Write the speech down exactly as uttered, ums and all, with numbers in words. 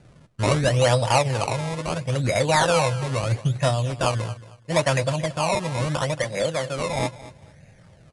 mỗi lần nghe ông bảo ông lộn đó thì nó dễ quá đúng không? Nó rồi sao cái câu được. Cái này câu này con không có số, nhưng mà ông có tìm hiểu rồi tôi đúng không?